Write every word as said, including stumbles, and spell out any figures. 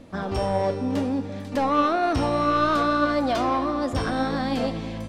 một đóa hoa nhỏ dài